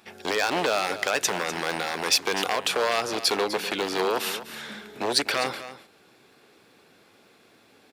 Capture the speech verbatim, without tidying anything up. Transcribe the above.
Leander Greitemann, mein Name. Ich bin Autor, Soziologe, Philosoph, Musiker.